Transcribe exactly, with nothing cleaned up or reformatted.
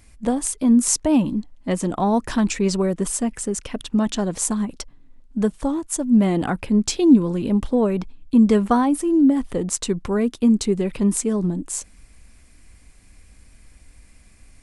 Thus, in Spain, as in all countries where the sex is kept much out of sight, the thoughts of men are continually employed in devising methods to break into their concealments.